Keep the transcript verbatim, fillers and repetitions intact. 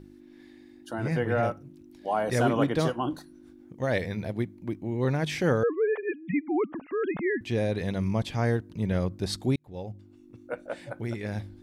Trying yeah, to figure out had, why I yeah, sounded we, we like a chipmunk. Right, and we, we we're not sure. People would prefer to hear Jed in a much higher, you know, the squeakquel. we uh,